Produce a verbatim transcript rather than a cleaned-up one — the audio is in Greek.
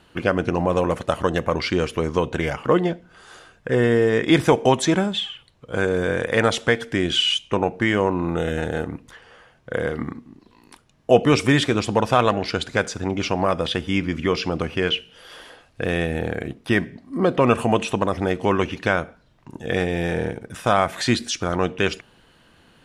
με την ομάδα όλα αυτά τα χρόνια παρουσίας του, εδώ τρία χρόνια. Ε, ήρθε ο Κότσιρας, ε, ένας παίκτης τον οποίον, ε, ε, ο οποίος βρίσκεται στον προθάλαμο ουσιαστικά της εθνικής ομάδας, έχει ήδη δυο συμμετοχές ε, και με τον ερχομό του στον Παναθηναϊκό λογικά ε, θα αυξήσει τις πιθανότητες του